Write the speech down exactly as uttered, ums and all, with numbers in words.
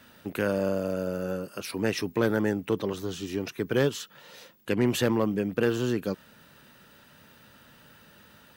que assumeixo plenament totes les decisions que he pres, que a mi em semblen ben preses i que